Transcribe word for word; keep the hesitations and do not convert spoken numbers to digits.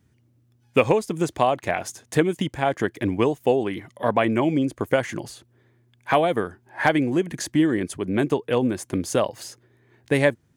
The hosts of this podcast, Timothy Patrick and Will Foley, are by no means professionals. However, having lived experience with mental illness themselves, they have